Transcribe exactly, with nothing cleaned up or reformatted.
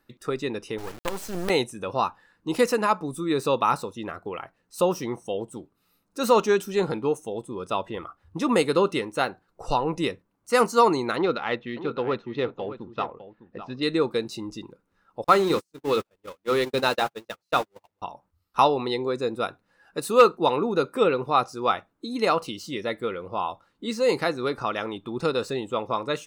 推荐的天文都是妹子的话，你可以趁她不注意的时候把她手机拿过来，搜寻佛祖，这时候就会出现很多佛祖的照片嘛，你就每个都点赞，狂点，这样之后你男友的 I G 就都会出现佛祖照了，欸、直接六根清净了。我、哦、欢迎有试过的朋友留言跟大家分享效果好不好？好，我们言归正传。欸、除了网络的个人化之外，医疗体系也在个人化哦。医生也开始会考量你独特的身体状况，在选